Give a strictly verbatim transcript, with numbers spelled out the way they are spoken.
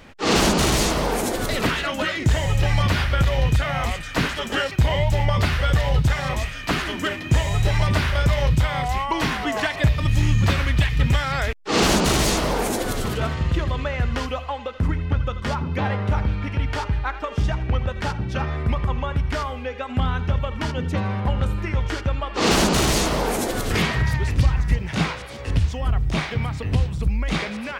Supposed to make a knot.